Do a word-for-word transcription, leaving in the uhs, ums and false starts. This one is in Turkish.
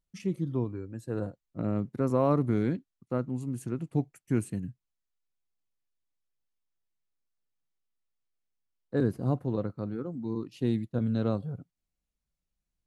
Bu şekilde oluyor. Mesela e, biraz ağır bir öğün. Zaten uzun bir sürede tok tutuyor seni. Evet, hap olarak alıyorum. Bu şey vitaminleri alıyorum.